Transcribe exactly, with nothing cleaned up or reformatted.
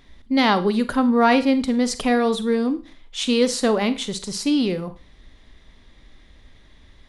Now, will you come right into Miss Carroll's room? She is so anxious to see you."